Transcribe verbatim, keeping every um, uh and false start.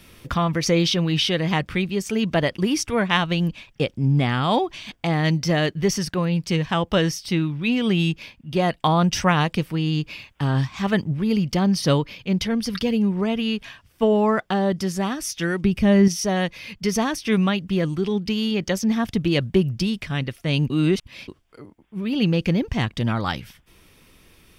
conversation we should have had previously, but at least we're having it now. And uh, this is going to help us to really get on track if we uh, haven't really done so in terms of getting ready for a disaster, because uh, disaster might be a little d. It doesn't have to be a big D kind of thing. Really make an impact in our life.